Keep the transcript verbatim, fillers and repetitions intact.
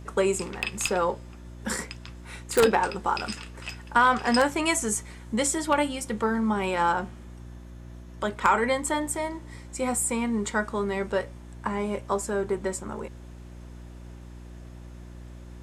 glazing then, so it's really bad on the bottom. Um, another thing is, is this is what I use to burn my uh, like powdered incense in. See, it has sand and charcoal in there, but I also did this on the wheel.